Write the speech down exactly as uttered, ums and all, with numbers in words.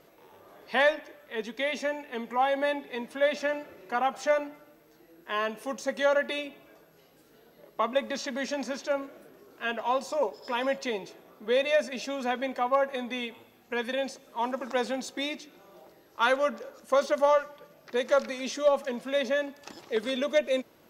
health, education, employment, inflation, corruption, and food security, public distribution system, and also climate change. Various issues have been covered in the President's, Honorable President's speech. I would first of all take up the issue of inflation. If we look at in